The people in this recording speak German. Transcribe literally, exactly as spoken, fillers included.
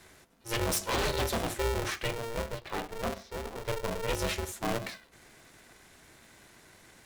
Sind uns alle die zur Verfügung stehenden Möglichkeiten nutzen und dem burmesischen Volk